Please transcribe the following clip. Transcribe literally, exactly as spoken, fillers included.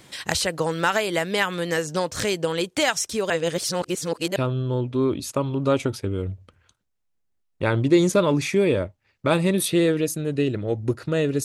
À chaque grande marée, la mer menace d'entrer dans les terres, ce qui aurait son İstanbul'un olduğu İstanbul'u daha çok seviyorum. Yani bir de insan alışıyor ya. Ben henüz şey evresinde değilim. O bıkma evresinde